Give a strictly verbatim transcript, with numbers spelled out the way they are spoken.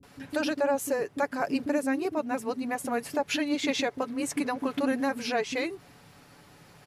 To, że teraz taka impreza nie pod nazwą Dni Miasta Małego Cudza przeniesie się pod Miejski Dom Kultury na wrzesień,